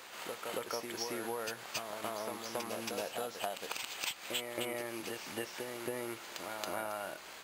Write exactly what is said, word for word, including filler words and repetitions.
look up, look to, up see to see where um, um, someone, someone that does have it. And, and this this thing, thing uh, uh,